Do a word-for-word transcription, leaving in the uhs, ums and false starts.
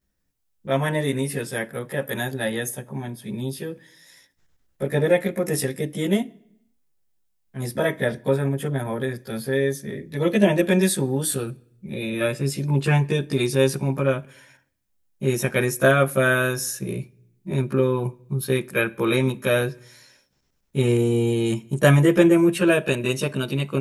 Vamos en el inicio, o sea, creo que apenas la I A está como en su inicio, porque es verdad que el potencial que tiene es para crear cosas mucho mejores, entonces eh, yo creo que también depende de su uso. Eh, a veces sí, mucha gente utiliza eso como para eh, sacar estafas, eh, ejemplo, no sé, crear polémicas, eh, y también depende mucho la dependencia que uno tiene con